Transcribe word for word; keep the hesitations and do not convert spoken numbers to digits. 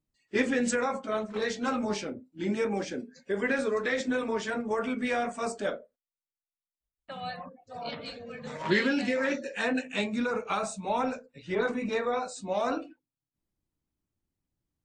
If instead of translational motion, linear motion, if it is rotational motion, what will be our first step? We will give it an angular, a small, here we gave a small